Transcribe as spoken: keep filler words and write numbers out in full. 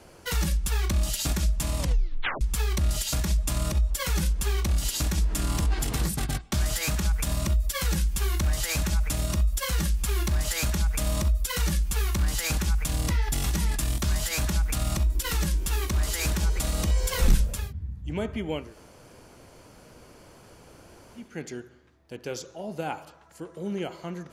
You might be wondering, a printer that does all that for only a hundred